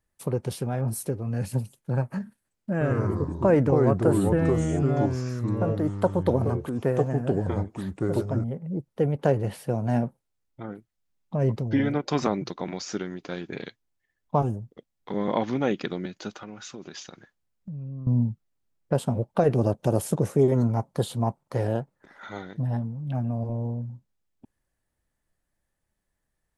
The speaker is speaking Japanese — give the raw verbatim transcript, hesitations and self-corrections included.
それてしまいますけどね。ええ、北海道、北海道、私私もちゃんと行ったことがちゃんと行っなくて、たことがなくて、確かに行ってみたいですよね。はい。北海冬の道。登山とかもするみたいで、はい。あ危ないけどめっちゃ楽しそうでしたね。うん。確かに北海道だったらすぐ冬になってしまって、はい。ね、あの